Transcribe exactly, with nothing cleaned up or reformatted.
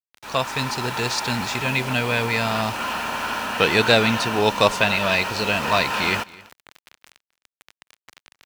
off into the distance. You don't even know where we are, but you're going to walk off anyway because I don't like you.